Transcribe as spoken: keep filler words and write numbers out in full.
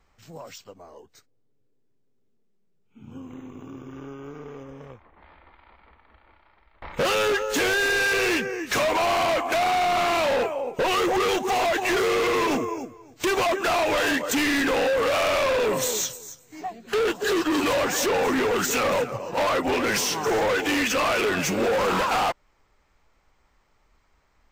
Flush them out. eighteen! Come on now! I will find you! Give up now, eighteen, or else! If you do not show yourself, I will destroy these islands one after